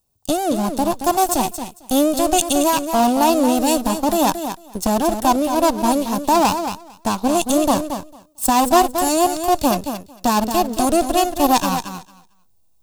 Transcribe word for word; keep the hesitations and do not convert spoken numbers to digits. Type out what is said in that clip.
ᱤᱧ ᱵᱚᱛᱚᱨᱚᱜ ᱠᱟᱱᱟ ᱡᱮ ᱤᱧ ᱡᱩᱫᱤ ᱤᱧᱟᱹᱜ ᱚᱱᱞᱟᱭᱤᱱ ᱱᱤᱨᱟᱹᱭ ᱫᱚᱦᱚ ᱨᱮᱭᱟᱜ ᱡᱟᱹᱨᱩᱲ ᱠᱟᱹᱢᱤᱦᱚᱨᱟ ᱵᱟᱹᱧ ᱦᱟᱛᱟᱣᱟ, ᱛᱟᱦᱚᱞᱮ ᱤᱧ ᱫᱚ ᱥᱟᱭᱵᱟᱨ ᱠᱨᱟᱭᱤᱢ ᱠᱚ ᱴᱷᱮᱱ ᱴᱟᱨᱜᱮᱴ ᱫᱩᱨᱤᱵ ᱨᱮᱧ ᱯᱷᱮᱨᱟᱜᱼᱟ।